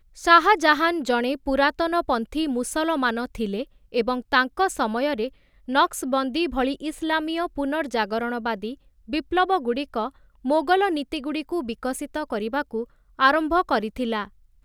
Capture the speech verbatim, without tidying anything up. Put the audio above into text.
ଶାହାଜାହାନ୍ ଜଣେ ପୁରାତନପନ୍ଥୀ ମୁସଲମାନ ଥିଲେ ଏବଂ ତାଙ୍କ ସମୟରେ ନକ୍ସବନ୍ଦୀ ଭଳି ଇସଲାମୀୟ ପୁନର୍ଜାଗରଣବାଦୀ ବିପ୍ଳବଗୁଡ଼ିକ ମୋଗଲ ନୀତିଗୁଡ଼ିକୁ ବିକଶିତ କରିବାକୁ ଆରମ୍ଭ କରିଥିଲା ।